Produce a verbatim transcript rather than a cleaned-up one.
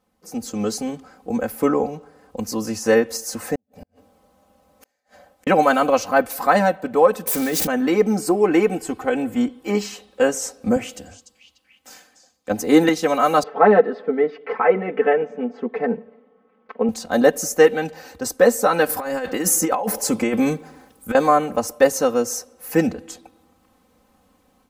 zu müssen, um Erfüllung und so sich selbst zu finden. Wiederum ein anderer schreibt, Freiheit bedeutet für mich, mein Leben so leben zu können, wie ich es möchte. Ganz ähnlich jemand anders, Freiheit ist für mich, keine Grenzen zu kennen. Und ein letztes Statement, das Beste an der Freiheit ist, sie aufzugeben, wenn man was Besseres findet.